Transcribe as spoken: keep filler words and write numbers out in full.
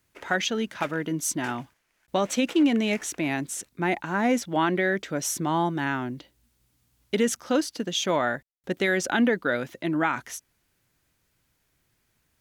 partially covered in snow. While taking in the expanse, my eyes wander to a small mound. It is close to the shore, but there is undergrowth and rocks.